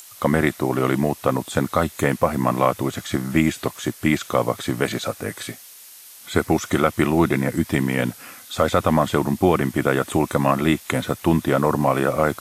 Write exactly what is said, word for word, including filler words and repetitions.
vaikka merituuli oli muuttanut sen kaikkein pahimmanlaatuiseksi viistoksi piiskaavaksi vesisateeksi. Se puski läpi luiden ja ytimien, sai sataman seudun puodinpitäjät sulkemaan liikkeensä tuntia normaalia aikaa